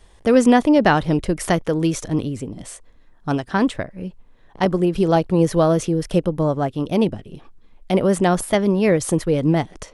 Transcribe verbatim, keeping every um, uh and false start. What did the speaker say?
There was nothing about him to excite the least uneasiness. On the contrary, I believe he liked me as well as he was capable of liking anybody, and it was now seven years since we had met.